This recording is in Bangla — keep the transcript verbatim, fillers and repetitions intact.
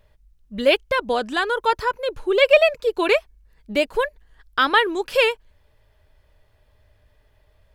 ব্লেডটা বদলানোর কথা আপনি ভুলে গেলেন কী করে? দেখুন, আমার মুখে